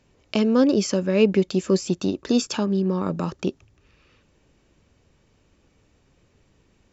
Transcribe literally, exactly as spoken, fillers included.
Amman is a very beautiful city please tell me more about it.